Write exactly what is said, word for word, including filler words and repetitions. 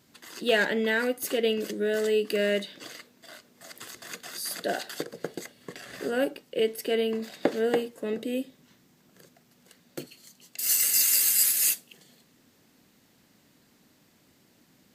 Yeah, and now it's getting really good stuff. Look, it's getting really clumpy.